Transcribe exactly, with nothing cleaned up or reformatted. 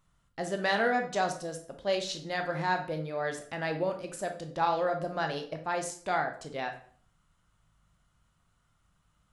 As a matter of justice, the place should never have been yours, and I won't accept a dollar of the money if I starve to death.